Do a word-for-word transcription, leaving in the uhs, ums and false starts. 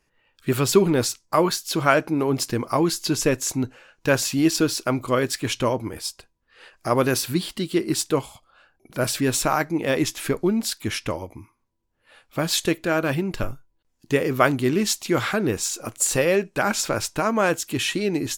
Wir versuchen es auszuhalten, uns dem auszusetzen, dass Jesus am Kreuz gestorben ist. Aber das Wichtige ist doch, dass wir sagen, er ist für uns gestorben. Was steckt da dahinter? Der Evangelist Johannes erzählt das, was damals geschehen ist,